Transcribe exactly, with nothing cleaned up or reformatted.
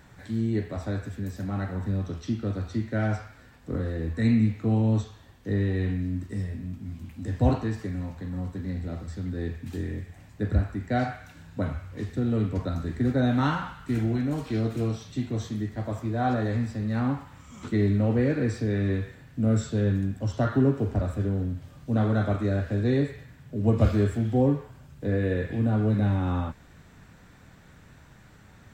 Aquí pasar este fin de semana conociendo a otros chicos, otras chicas, eh, técnicos, eh, eh, deportes que no, que no teníais la ocasión de, de, de practicar. Bueno, esto es lo importante. Creo que además, qué bueno que otros chicos sin discapacidad le hayáis enseñado que el no ver es, eh, no es eh, obstáculo pues, para hacer un, una buena partida de ajedrez, un buen partido de fútbol, eh, una buena...